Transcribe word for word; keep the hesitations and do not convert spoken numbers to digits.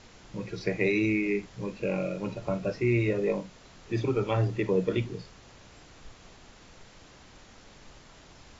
mucho C G I, mucha, mucha fantasía, digamos. Disfrutas más ese tipo de películas.